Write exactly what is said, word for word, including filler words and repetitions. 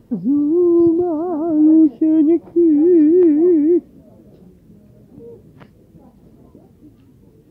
Malusienki